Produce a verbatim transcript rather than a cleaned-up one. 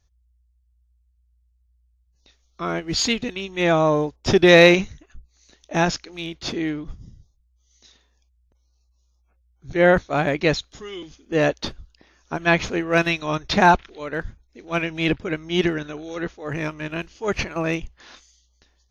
I received an email today asking me to verify, I guess prove, that I'm actually running on tap water. He wanted me to put a meter in the water for him, and unfortunately